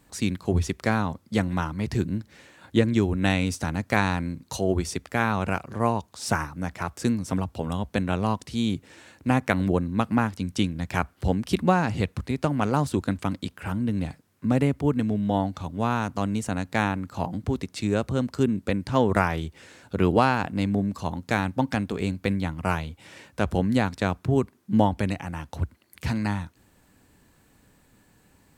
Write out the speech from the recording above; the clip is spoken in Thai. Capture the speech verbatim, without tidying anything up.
ซีนโควิด สิบเก้า ยังมาไม่ถึงยังอยู่ในสถานการณ์โควิด สิบเก้า ระลอกสามนะครับซึ่งสำหรับผมแล้วก็เป็นระลอกที่น่ากังวลมากๆจริงๆนะครับผมคิดว่าเหตุผลที่ต้องมาเล่าสู่กันฟังอีกครั้งนึงเนี่ยไม่ได้พูดในมุมมองของว่าตอนนี้สถานการณ์ของผู้ติดเชื้อเพิ่มขึ้นเป็นเท่าไหร่หรือว่าในมุมของการป้องกันตัวเองเป็นอย่างไรแต่ผมอยากจะพูดมองไปในอนาคตข้างหน้า